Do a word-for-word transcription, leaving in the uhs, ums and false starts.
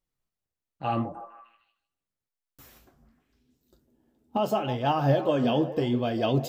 啱。阿薩尼亞係一個有地位、有